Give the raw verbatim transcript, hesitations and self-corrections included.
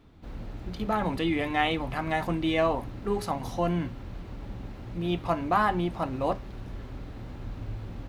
ที่บ้านผมจะอยู่ยังไงผมทำงานคนเดียวลูกสองคนมีผ่อนบ้านมีผ่อนรถ